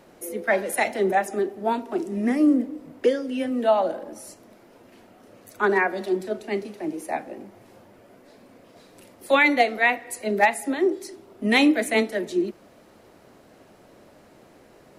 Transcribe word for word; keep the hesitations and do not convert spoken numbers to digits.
The private sector investment, one point nine billion dollars on average until twenty twenty-seven. Foreign direct investment, nine percent of G D P.